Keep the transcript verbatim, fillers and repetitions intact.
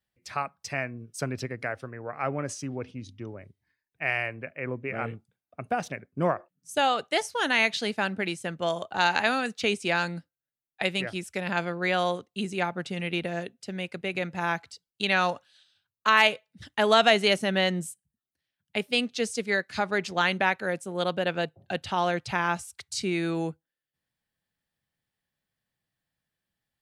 top ten Sunday Ticket guy for me, where I want to see what he's doing. And it'll be, right. I'm, I'm fascinated. Nora. So this one I actually found pretty simple. Uh, I went with Chase Young. I think yeah. he's going to have a real easy opportunity to to make a big impact. You know, I I love Isaiah Simmons. I think just if you're a coverage linebacker, it's a little bit of a, a taller task to